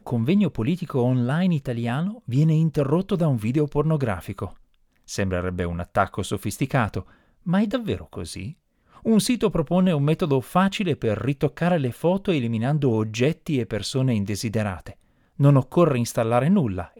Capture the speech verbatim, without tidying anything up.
Convegno politico online italiano viene interrotto da un video pornografico. Sembrerebbe un attacco sofisticato, ma è davvero così? Un sito propone un metodo facile per ritoccare le foto eliminando oggetti e persone indesiderate. Non occorre installare nulla